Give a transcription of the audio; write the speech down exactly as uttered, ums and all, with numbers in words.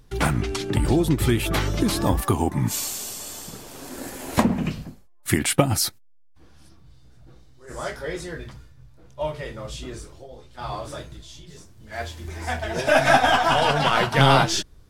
Die Hosenpflicht ist aufgehoben. Viel Spaß. Wait, am I crazy or did... Okay, no, she is... Holy cow. I was like, did she just magically disappear? Oh my gosh.